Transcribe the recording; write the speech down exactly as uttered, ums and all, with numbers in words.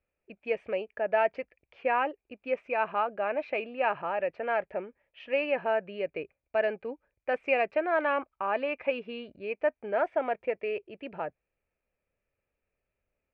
इत्यस्मै कदाचित् ख्याल् इत्यस्याः गानशैल्याः रचनार्थं श्रेयः दीयते, परन्तु तस्य रचनानाम् आलेखैः एतत् न समर्थ्यते इति भाति।